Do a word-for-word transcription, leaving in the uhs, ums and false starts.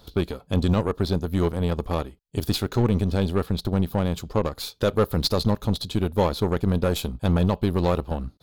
speaker and do not represent the view of any other party. If this recording contains reference to any financial products, that reference does not constitute advice or recommendation and may not be relied upon.